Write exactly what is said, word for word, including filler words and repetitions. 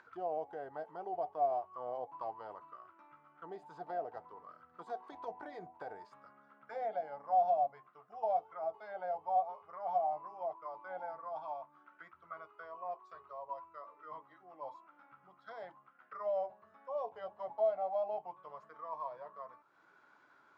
Joo, okei, okay. me, me luvataan ö, ottaa velkaa. No mistä se velka tulee? No se vittu printeristä. Teillä ei ole rahaa vittu vuokraa, teillä ei ole va- rahaa ruokaa, teillä ei ole rahaa vittu mennä teidän lapsenkaan vaikka johonkin ulos. Mut hei bro, valtiot voi painaa vaan loputtomasti rahaa ja jakaa nyt